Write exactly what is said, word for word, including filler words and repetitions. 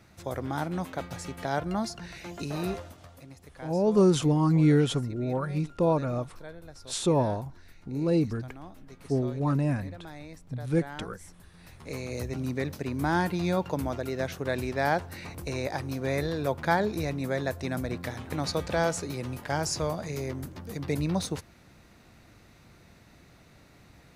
Formarnos, capacitarnos y all those long years of war he thought of, saw, labored for one end, victory. Eh, del nivel primario con modalidad ruralidad eh, a nivel local y a nivel latinoamericano. Nosotras, y en mi caso, eh, venimos sufriendo